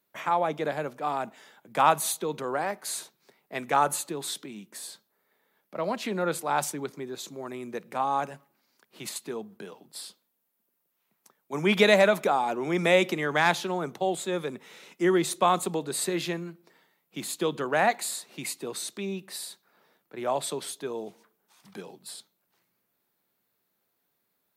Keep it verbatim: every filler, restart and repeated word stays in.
how I get ahead of God, God still directs and God still speaks. But I want you to notice lastly with me this morning that God, he still builds. When we get ahead of God, when we make an irrational, impulsive, and irresponsible decision, he still directs, he still speaks, but he also still builds.